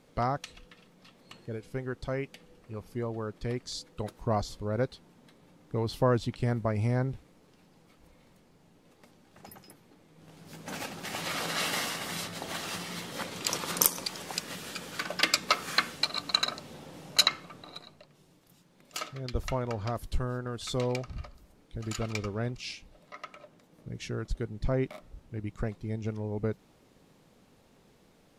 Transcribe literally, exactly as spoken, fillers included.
back. Get it finger tight. You'll feel where it takes. Don't cross thread it. Go as far as you can by hand. And the final half turn or so can be done with a wrench. Make sure it's good and tight. Maybe crank the engine a little bit.